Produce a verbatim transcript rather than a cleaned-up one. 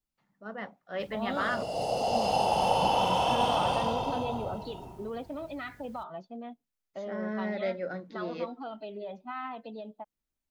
ว่าแบบ เฮ้ย เป็นไงบ้าง? อืม เธอเหรอ ตอนนี้เธอเรียนอยู่อังกฤษ รู้แล้วใช่ไหม ไอ้น้าเคยบอกแล้วใช่ไหม? เออ ใช่ ตอนเนี้เยรียนอยู่อังกฤน้อง น้อษ งเพร์ลไปเรียน ใช่ ไปเรียน แฟ